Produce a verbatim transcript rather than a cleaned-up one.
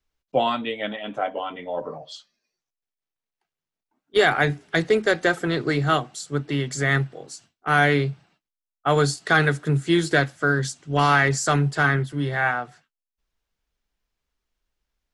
bonding and anti-bonding orbitals. Yeah, I, I think that definitely helps with the examples. I, I was kind of confused at first why sometimes we have